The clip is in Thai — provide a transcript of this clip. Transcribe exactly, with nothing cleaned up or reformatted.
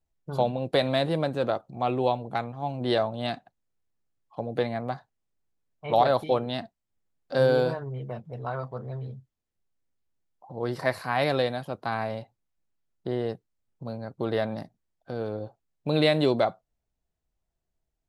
ของมึงเป็นไหมที่มันจะแบบมารวมกันห้องเดียวเงี้ยของมึงเป็นงั้นปะไอ้ร้อยกว่าคแบบที่นเนี้ยเออมีเพื่อนมีแบบเป็นร้อยกว่าคนก็มีโอ้ยคล้ายๆกันเลยนะสไตล์ที่มึงกับกูเรียนเนี่ยเออมึงเรียนอยู่แบบ